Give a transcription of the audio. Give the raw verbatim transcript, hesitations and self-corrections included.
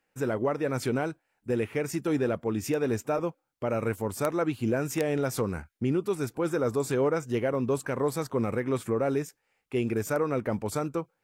de la Guardia Nacional, del Ejército y de la Policía del Estado para reforzar la vigilancia en la zona. Minutos después de las doce horas llegaron dos carrozas con arreglos florales que ingresaron al camposanto